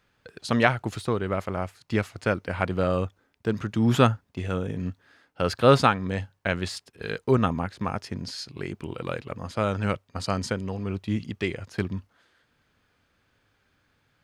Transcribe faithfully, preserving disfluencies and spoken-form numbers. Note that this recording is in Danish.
som jeg har kunne forstå det i hvert fald, de har fortalt det, har det været den producer, de havde en havde skrevet sangen med, er vist øh, under Max Martins label eller et eller andet. Så har han hørt den, og så har han sendt nogle melodiidéer til dem.